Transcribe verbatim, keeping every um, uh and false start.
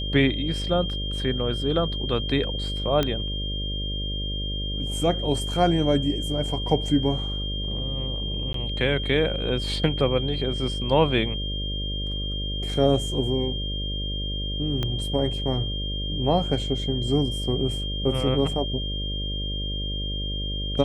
B. Island, C. Neuseeland oder D. Australien? Ich sag Australien, weil die sind einfach kopfüber. Mm, Okay, okay, es stimmt aber nicht, es ist Norwegen. Krass, also, hm, muss man eigentlich mal nachrecherchieren, wieso das so ist. Falls ich Mhm. was habe.